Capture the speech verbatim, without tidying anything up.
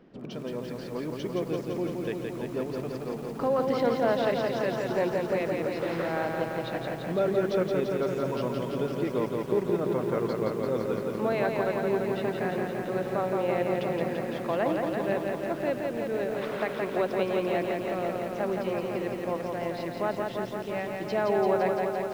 Rozpoczynającym swoją przygodę z Politechniką Białostocką. Koło tysiąca sześćset studentów pojawiło się na dniach Mieszaka. Maria Czarniecka z samorządu tureckiego, koordynatorka rozkładu jazdy. Moja akurat Mieszaka były w formie wieczornych szkoleń, które trochę były takim ułatwieniem jak cały dzień, kiedy powstają się władze wszystkie, działu,